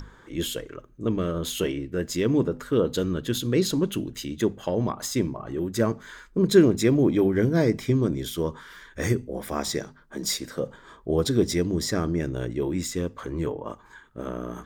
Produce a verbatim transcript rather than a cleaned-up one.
雨水了。那么水的节目的特征呢，就是没什么主题，就跑马、信马由缰。那么这种节目有人爱听吗？你说，哎，我发现很奇特，我这个节目下面呢有一些朋友啊，呃，